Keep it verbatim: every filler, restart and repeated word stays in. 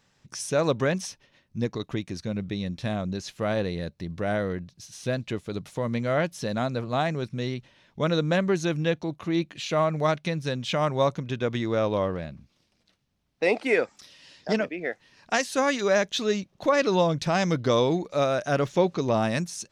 Celebrants. Nickel Creek is going to be in town this Friday at the Broward Center for the Performing Arts. And on the line with me, one of the members of Nickel Creek, Sean Watkins. And Sean, welcome to W L R N. Thank you. Happy you know, to be here. I saw you actually quite a long time ago uh, at a folk alliance,